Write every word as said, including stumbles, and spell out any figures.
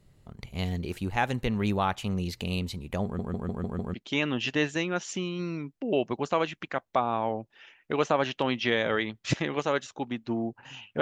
And if you haven't been rewatching these games and you don't remember, Pequeno, de desenho assim, pô, eu gostava de Pica-Pau, eu gostava de Tom e Jerry, eu gostava de Scooby-Doo.